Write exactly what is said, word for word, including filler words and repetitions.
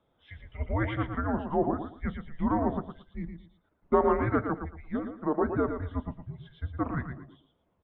si s'introdueixen regles noves i es milloren les existents, de manera que podrien treballar més a totes les regles.